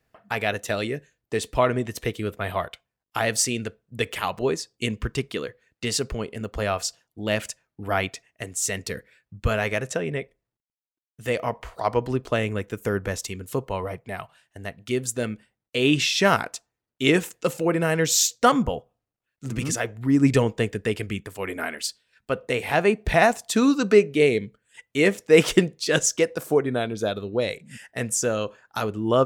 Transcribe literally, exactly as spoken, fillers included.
I got to tell you, there's part of me that's picky with my heart. I have seen the, the Cowboys in particular disappoint in the playoffs left, right, and center. But I got to tell you, Nick, they are probably playing like the third best team in football right now. And that gives them a shot if the 49ers stumble, mm-hmm. because I really don't think that they can beat the 49ers. But they have a path to the big game if they can just get the 49ers out of the way. And so I would love